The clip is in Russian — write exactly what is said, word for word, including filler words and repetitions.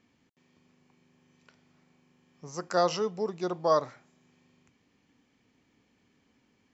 закажи бургер бар